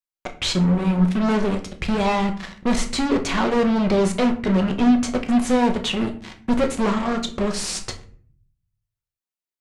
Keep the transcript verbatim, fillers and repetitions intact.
remained familiar to Pierre, with two Italian windows opening into the conservatory with its large bust.